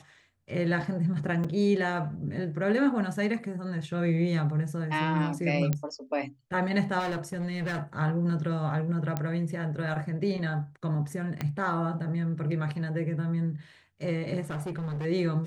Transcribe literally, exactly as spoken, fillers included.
eh, la gente es más tranquila. El problema es Buenos Aires, que es donde yo vivía, por eso Ah, decidimos ok, irnos. por supuesto. También estaba la opción de ir a algún otro, a alguna otra provincia dentro de Argentina, como opción estaba también, porque imagínate que también eh, es así como te digo,